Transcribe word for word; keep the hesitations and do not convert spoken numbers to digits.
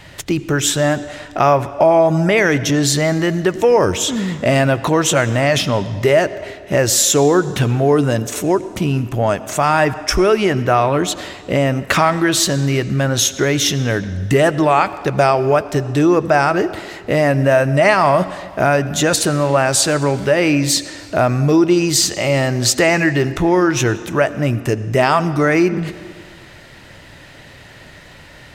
fifty percent of all marriages end in divorce. Mm. And of course, our national debt has soared to more than fourteen point five trillion dollars, and Congress and the administration are deadlocked about what to do about it. And uh, now, uh, just in the last several days, uh, Moody's and Standard and Poor's are threatening to downgrade